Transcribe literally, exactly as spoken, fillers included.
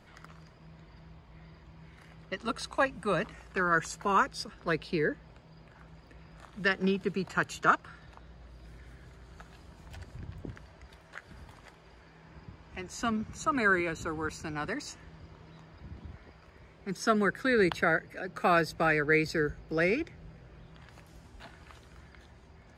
It looks quite good. There are spots like here that need to be touched up. And some, some areas are worse than others. And some were clearly char- caused by a razor blade.